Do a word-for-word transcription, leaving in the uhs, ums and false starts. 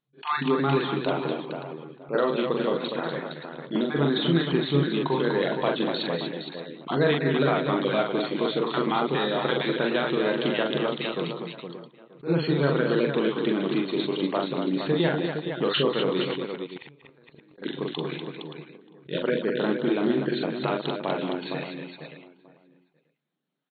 Due male risultato. Per oggi potrò restare. Non aveva nessuna intenzione di correre a pagina sei. Magari più là, quando le acque si fossero calmate, avrebbe ritagliato e archiviato l'articolo. La sera avrebbe letto le ultime notizie sul rimpasto ministeriale, lo sciopero degli agricoltori, e avrebbe tranquillamente saltato a pagina sei.